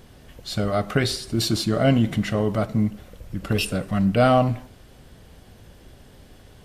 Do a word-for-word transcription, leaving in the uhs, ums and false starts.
So I press, this is your only control button, you press that one down,